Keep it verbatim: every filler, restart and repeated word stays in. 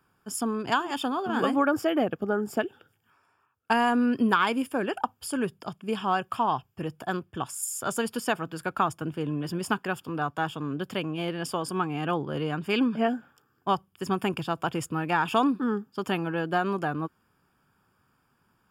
som, ja, jeg skjønner hva du mener. Hvordan ser dere på den selv? Um, nei, vi føler absolutt at vi har kapret en plass. Altså hvis du ser for at du skal kaste en film, liksom, vi snakker ofte om det at det er sånn, du trenger så og så mange roller i en film, ja. Og at hvis man tenker seg at Artist-Norge er sånn, mm. så trenger du den og den og